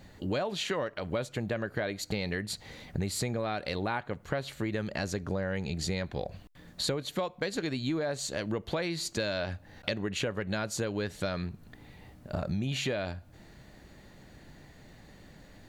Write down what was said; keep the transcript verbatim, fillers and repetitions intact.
well short of Western democratic standards, and they single out a lack of press freedom as a glaring example. So it's felt basically the U S uh, replaced uh, Eduard Shevardnadze with um, uh, Misha